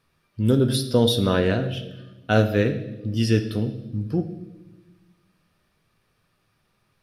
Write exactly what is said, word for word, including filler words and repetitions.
Nonobstant ce mariage, avait, disait-on, beaucoup